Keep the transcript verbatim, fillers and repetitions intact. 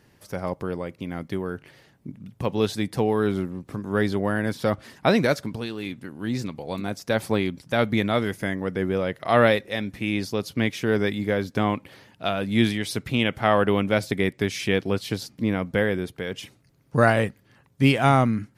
to help her, like, you know, do her publicity tours, raise awareness. So I think that's completely reasonable, and that's definitely, that would be another thing where they'd be like, all right, M Ps, let's make sure that you guys don't uh, use your subpoena power to investigate this shit. Let's just, you know, bury this bitch. Right. The um